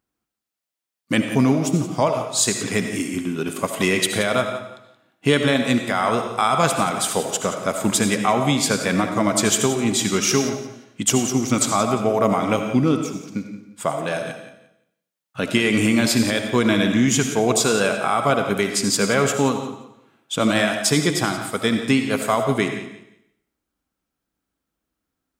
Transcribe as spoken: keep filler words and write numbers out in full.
Men prognosen holder simpelthen ikke, lyder det fra flere eksperter. Heriblandt en garvet arbejdsmarkedsforsker, der fuldstændig afviser, at Danmark kommer til at stå i en situation i to tusind og tredive, hvor der mangler hundrede tusind faglærte. Regeringen hænger sin hat på en analyse foretaget af Arbejderbevægelsens Erhvervsråd, som er tænketank for den del af fagbevægelsen,